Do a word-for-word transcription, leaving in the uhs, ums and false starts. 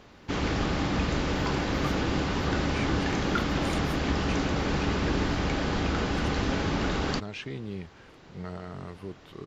В отношении вот